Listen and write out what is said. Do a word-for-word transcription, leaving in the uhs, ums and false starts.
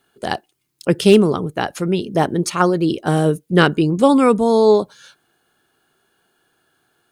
that, or came along with that for me, that mentality of not being vulnerable,